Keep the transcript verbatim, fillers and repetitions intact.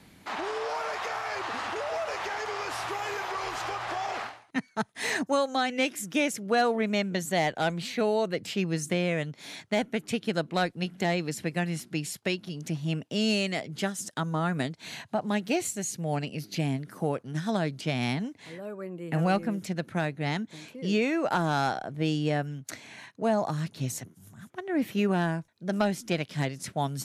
What a game! What a game of Australian rules football! Well, my next guest well remembers that. I'm sure that she was there, and that particular bloke, Nick Davis, we're going to be speaking to him in just a moment. But my guest this morning is Jan Courtin. Hello, Jan. Hello, Wendy. And welcome you? to the program. Thank you. You are the, um, well, I guess, I wonder if you are the most dedicated Swans